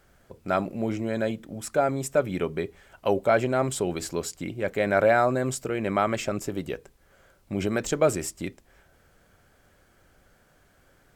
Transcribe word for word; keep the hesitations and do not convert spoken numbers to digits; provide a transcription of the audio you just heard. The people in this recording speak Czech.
nám umožňuje najít úzká místa výroby a ukáže nám souvislosti, jaké na reálném stroji nemáme šanci vidět. Můžeme třeba zjistit,